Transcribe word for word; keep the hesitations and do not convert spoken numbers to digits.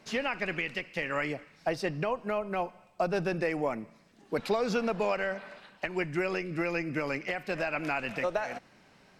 You're not going to be a dictator, are you? I said, no, no, no, other than day one. We're closing the border, and we're drilling, drilling, drilling. After that, I'm not a dictator. So that